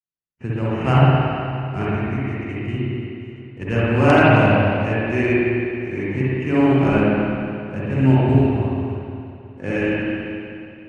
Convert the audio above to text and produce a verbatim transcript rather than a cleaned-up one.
C'est enfin un public critique et d'avoir euh, des euh, questions euh, tellement pauvres. Euh,